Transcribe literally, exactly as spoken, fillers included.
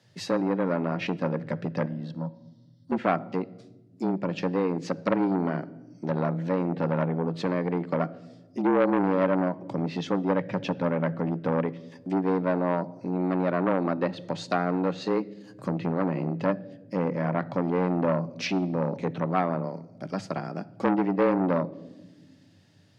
risalire alla nascita del capitalismo. Infatti, in precedenza, prima dell'avvento della rivoluzione agricola, gli uomini erano, come si suol dire, cacciatori e raccoglitori, vivevano in maniera nomade, spostandosi continuamente e raccogliendo cibo che trovavano per la strada, condividendo